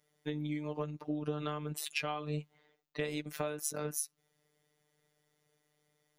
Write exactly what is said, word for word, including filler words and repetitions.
einen jüngeren Bruder namens Charlie, der ebenfalls als